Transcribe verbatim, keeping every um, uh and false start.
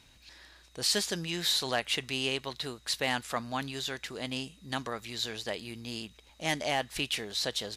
The system use select should be able to expand from one user to any number of users that you need, and add features such as